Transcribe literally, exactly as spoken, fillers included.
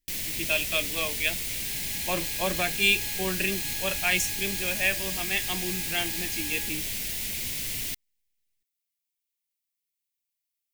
पैंतालीस साल का हो गया। और और बाकी कोल्ड ड्रिंक और आइसक्रीम जो है वो हमें अमूल ब्रांड में चाहिए थी।